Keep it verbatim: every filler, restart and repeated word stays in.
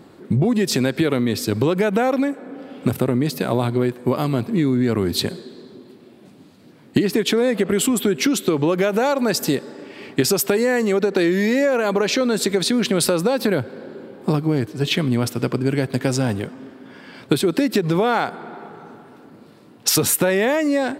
Будете на первом месте благодарны, на втором месте Аллах говорит, «Ва аман» и уверуете. Если в человеке присутствует чувство благодарности и состояние вот этой веры, обращенности ко Всевышнему Создателю, Аллах говорит, зачем мне вас тогда подвергать наказанию? То есть вот эти два состояния